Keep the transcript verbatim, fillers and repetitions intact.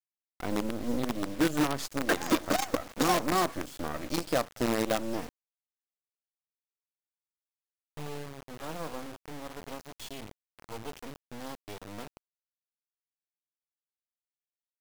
Hani ne bileyim gözünü açtın diyelim yatakta. Ne, ne yapıyorsun abi? İlk yaptığın eylem ne? Galiba ben bu konularda biraz bir şeyim. Robotum, ne yapıyorum ben?